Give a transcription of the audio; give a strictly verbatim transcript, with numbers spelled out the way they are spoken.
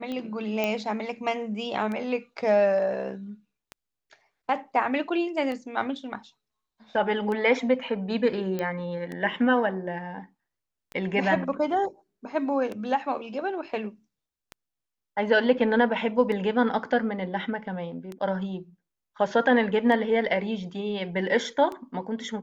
اعمل لك جلاش، اعمل لك مندي، اعمل لك آه، حتى اعمل لك كل اللي انت عايزاه، بس ما اعملش المحشي. طب الجلاش بتحبيه بإيه؟ يعني اللحمة والّا الجبن؟ بحبه كده، بحبه باللحمه وبالجبن وحلو. عايزة أقول لِك إن أنا باحبه بالجبن أكتر من اللحمة كمان، بيبقى رهيب، خاصةً الجبنة اللي هي القريش دي بالقشطة، ما كنتش